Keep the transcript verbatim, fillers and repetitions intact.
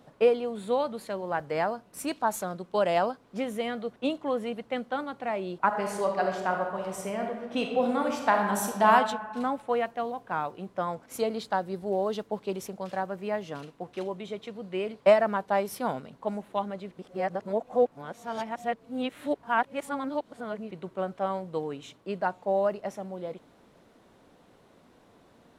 Ele usou do celular dela, se passando por ela, dizendo, inclusive tentando atrair a pessoa que ela estava conhecendo, que por não estar na cidade, não foi até o local. Então, se ele está vivo hoje é porque ele se encontrava viajando, porque o objetivo dele era matar esse homem, como forma de do plantão dois e da Core, essa mulher